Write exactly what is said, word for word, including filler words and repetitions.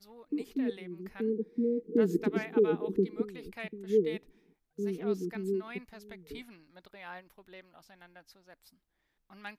so nicht erleben kann, dass dabei aber auch die Möglichkeit besteht, sich aus ganz neuen Perspektiven mit realen Problemen auseinanderzusetzen. Und man